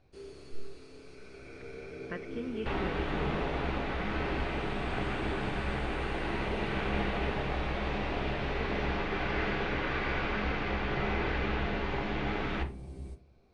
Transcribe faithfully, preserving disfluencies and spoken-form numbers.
Подкинь еще.